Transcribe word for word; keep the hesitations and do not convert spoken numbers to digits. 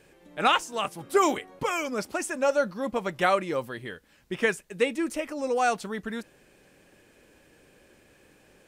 And Ocelots will do it. Boom, let's place another group of agouti over here because they do take a little while to reproduce.